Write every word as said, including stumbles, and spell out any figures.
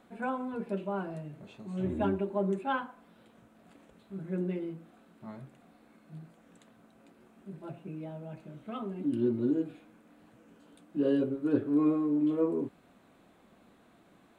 Je ne sais pas, on chante comme ça. Je mets. Ouais. Je ne sais pas s'il y a la chanson. Hein. Je me laisse. Il y a peut-être.